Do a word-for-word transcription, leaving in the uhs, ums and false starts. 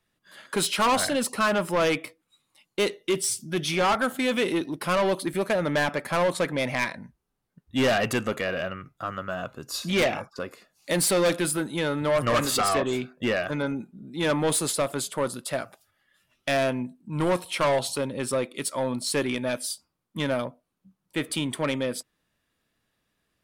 Because Charleston right. is kind of like it. It's the geography of it. It kind of looks. If you look at it on the map, it kind of looks like Manhattan. Yeah, I did look at it on the map. It's yeah, it's like and so like there's the you know north, north end of the city. Yeah, and then you know most of the stuff is towards the tip, and North Charleston is like its own city, and that's you know fifteen, twenty minutes.